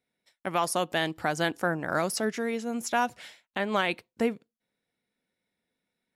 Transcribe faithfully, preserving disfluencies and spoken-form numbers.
I've also been present for neurosurgeries and stuff. And like, they've,